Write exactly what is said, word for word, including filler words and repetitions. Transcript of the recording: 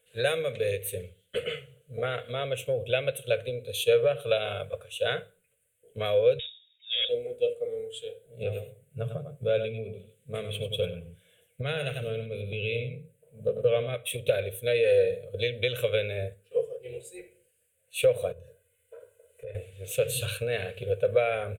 למה בעצם? מה, מה המשמעות? למה צריך להקדים את השבח לבקשה? מה עוד? לימוד דווקא ממשה. נכון, והלימוד. מה המשמעות שלנו? מה אנחנו היינו מסבירים ברמה פשוטה, לפני, בלי לכוון... שוחד, אני מוסיף. שוחד. כן, לנסות לשכנע, כאילו אתה בא...